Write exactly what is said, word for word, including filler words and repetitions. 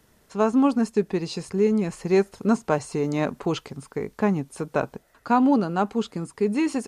с возможностью перечисления средств на спасение Пушкинской. Конец цитаты. Коммуна на Пушкинской, десять